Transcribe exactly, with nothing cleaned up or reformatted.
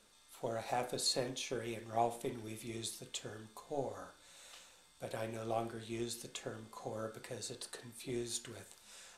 For a half a century in Rolfing we've used the term core, but I no longer use the term core because it's confused with